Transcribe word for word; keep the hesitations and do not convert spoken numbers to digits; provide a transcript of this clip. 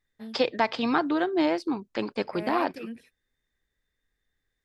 Que, da queimadura mesmo. Tem que ter É, cuidado. tem que